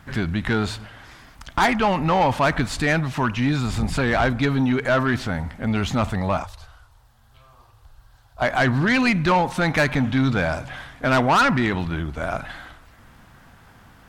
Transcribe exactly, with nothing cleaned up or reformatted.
because I don't know if I could stand before Jesus and say, I've given you everything and there's nothing left. I, I really don't think I can do that. And I want to be able to do that.